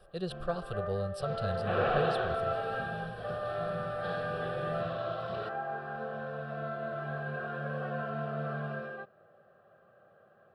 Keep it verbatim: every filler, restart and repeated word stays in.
It is profitable and sometimes even praiseworthy.